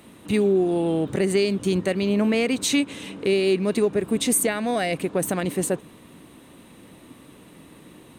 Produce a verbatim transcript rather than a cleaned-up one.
più presenti in termini numerici, e il motivo per cui ci siamo è che questa manifestazione